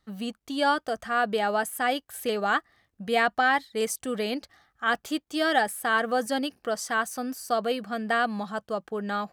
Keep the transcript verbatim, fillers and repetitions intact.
वित्तीय तथा व्यावसायिक सेवा, व्यापार, रेस्टुरेन्ट, आतिथ्य र सार्वजनिक प्रशासन सबैभन्दा महत्त्वपूर्ण